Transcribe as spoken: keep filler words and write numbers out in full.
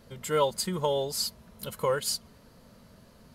drill two holes, of course.